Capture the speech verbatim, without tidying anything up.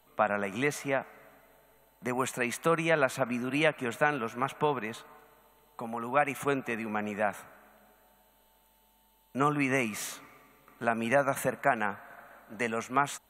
para la Iglesia, de vuestra historia la sabiduría que os dan los más pobres como lugar y fuente de humanidad. No olvidéis la mirada cercana de los más